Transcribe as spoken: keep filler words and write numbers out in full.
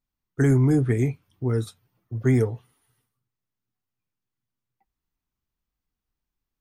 Blue Movie was "real".